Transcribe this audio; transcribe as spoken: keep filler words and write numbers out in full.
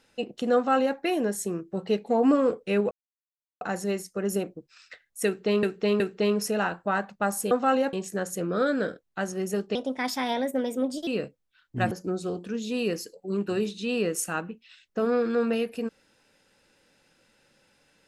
que não valia a pena, assim, porque como eu, às vezes, por exemplo, se eu tenho, eu tenho, eu tenho, sei lá, quatro pacientes, não valia a pena na semana, às vezes eu tento encaixar elas no mesmo dia, para hum. nos outros dias, ou em dois dias, sabe? Então, no meio que